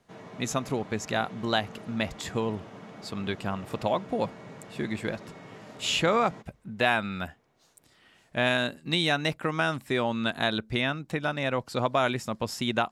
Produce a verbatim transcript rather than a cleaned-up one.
misantropiska black metal som du kan få tag på tjugohundratjugoett. Köp den! Eh, nya Necromantheon L P:n till där nere också. Har bara lyssnat på sida